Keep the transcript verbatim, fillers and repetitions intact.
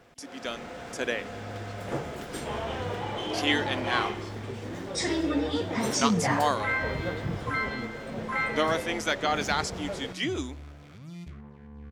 to be done today, here and now, not tomorrow. There are things that God is asking you to do